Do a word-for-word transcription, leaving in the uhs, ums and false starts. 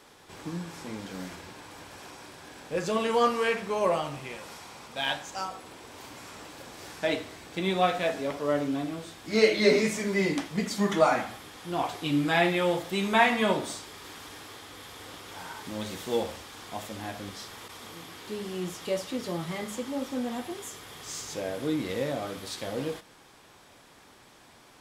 Singing around. There's only one way to go around here. That's up. Hey, can you locate the operating manuals? Yeah, yeah, he's in the mixed fruit line. Not in manual, the manuals. Noisy floor. Often happens. Do you use gestures or hand signals when that happens? Sadly, yeah, I discourage it.